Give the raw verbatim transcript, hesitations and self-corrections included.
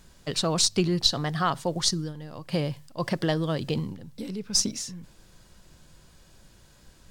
altså også stillet, så man har forsiderne og kan, og kan bladre igennem dem. Ja, lige præcis. Mm.